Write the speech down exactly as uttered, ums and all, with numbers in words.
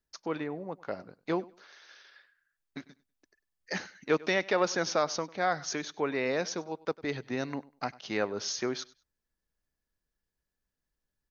escolher uma, cara. Eu, eu tenho aquela sensação que, ah, se eu escolher essa, eu vou estar perdendo aquela. Se eu, es-